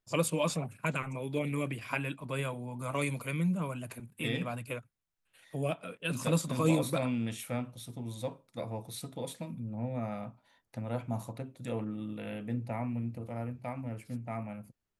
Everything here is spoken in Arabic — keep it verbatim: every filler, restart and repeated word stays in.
خلاص هو اصلا حاد عن موضوع ان هو بيحلل قضايا وجرايم وكلام من ده، ولا كان ايه اللي ايه؟ بعد كده؟ هو انت خلاص انت اتغير اصلا بقى؟ مش فاهم قصته بالظبط. لا، هو قصته اصلا ان هو كان رايح مع خطيبته دي او البنت عمه اللي انت بتقول عليها بنت عمه، هي مش بنت عمه يعني.